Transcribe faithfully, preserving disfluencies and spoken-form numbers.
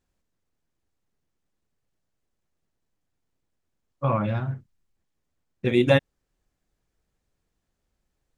Rồi á, tại vì đây